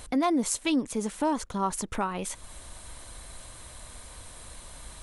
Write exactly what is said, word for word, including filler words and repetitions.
And then the Sphinx is a first-class surprise.